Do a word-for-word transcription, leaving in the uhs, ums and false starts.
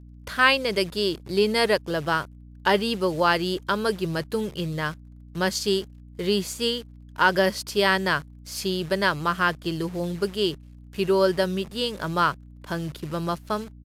ꯊꯥꯏꯅꯗꯒꯤ ꯂꯤꯅꯔꯛꯂꯕ ꯑꯔꯤꯕ ꯋꯥꯔꯤ ꯑꯃꯒꯤ ꯃꯇꯨꯡ ꯏꯟꯅ ꯃꯁꯤ ꯔꯤꯁꯤ ꯑꯒꯁꯊ꯭ꯌꯅ ꯁꯤꯕꯅ ꯃꯍꯥꯛꯀꯤ ꯂꯨꯍꯣꯡꯕꯒꯤ ꯐꯤꯔꯣꯜꯗ ꯃꯤꯠꯌꯦꯡ ꯑꯃ ꯐꯪꯈꯤꯕ ꯃꯐꯝ